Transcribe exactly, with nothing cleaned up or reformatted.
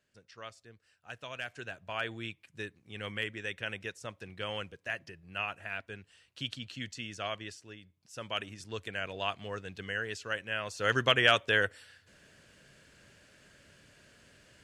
doesn't trust him. I thought after that bye week that, you know, maybe they kind of get something going, but that did not happen. Keke Coutee is obviously somebody he's looking at a lot more than Demaryius right now. So everybody out there,